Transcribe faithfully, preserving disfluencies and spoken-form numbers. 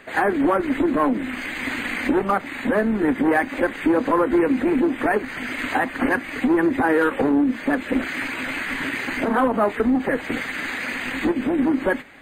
as was his own. We must then, if we accept the authority of Jesus Christ, accept the entire Old Testament. And how about the New Testament? Did Jesus set